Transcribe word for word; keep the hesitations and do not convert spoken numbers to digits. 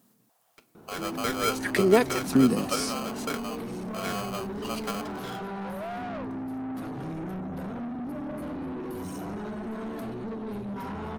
You can get through this.